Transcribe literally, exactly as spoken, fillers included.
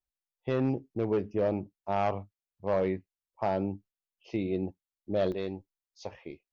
hyn newyddion ar roedd pan llun melyn sychu.